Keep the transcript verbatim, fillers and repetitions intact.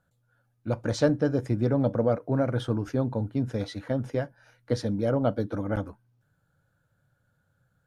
Los presentes decidieron aprobar una resolución con quince exigencias que se enviaron a Petrogrado.